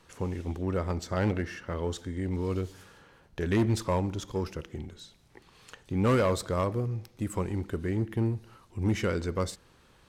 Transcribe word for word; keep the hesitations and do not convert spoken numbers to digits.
von ihrem Bruder Hans Heinrich herausgegeben wurde, Der Lebensraum des Großstadtkindes. Die Neuausgabe, die von Imke Behnken und Michael Sebastian